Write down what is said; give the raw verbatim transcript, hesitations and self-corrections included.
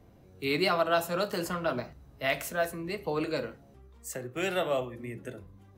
ఏది ఎవరు రాశారో తెలిసి ఉండాలి. యాక్స్ రాసింది పౌల్ గారు. సరిపోయారా బాబు మీ ఇద్దరు.